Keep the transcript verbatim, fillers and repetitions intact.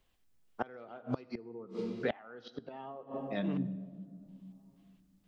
I don't know, I might be a little embarrassed about, and